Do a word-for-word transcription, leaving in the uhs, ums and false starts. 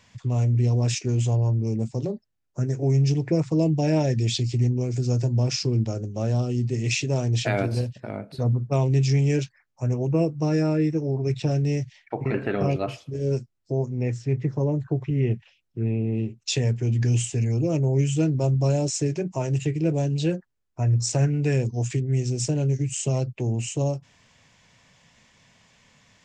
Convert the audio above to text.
Oppenheimer yavaşlıyor zaman böyle falan. Hani oyunculuklar falan bayağı iyiydi. İşte Cillian Murphy zaten başrolde, hani bayağı iyiydi. Eşi de aynı Evet, şekilde evet. Robert Downey junior Hani o da bayağı iyiydi. Oradaki hani Çok bir kaliteli oyuncular. karşı o nefreti falan çok iyi e, şey yapıyordu, gösteriyordu. Hani o yüzden ben bayağı sevdim. Aynı şekilde bence hani sen de o filmi izlesen, hani üç saat de olsa